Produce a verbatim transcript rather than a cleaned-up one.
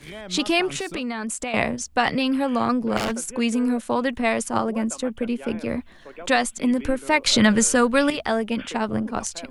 She came tripping downstairs, buttoning her long gloves, squeezing her folded parasol against her pretty figure, dressed in the perfection of a soberly elegant traveling costume.